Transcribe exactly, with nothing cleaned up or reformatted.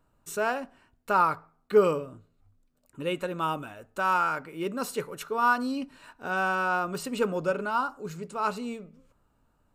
se, tak kde ji tady máme? Tak jedna z těch očkování, uh, myslím, že Moderna už vytváří